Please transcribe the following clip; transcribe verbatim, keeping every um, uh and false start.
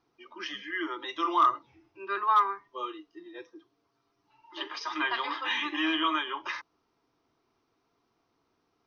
Du coup, j'ai vu, euh, mais de loin. Hein. De loin, ouais. Ouais, les, les lettres et tout. J'ai passé en avion. Il les a vus en avion.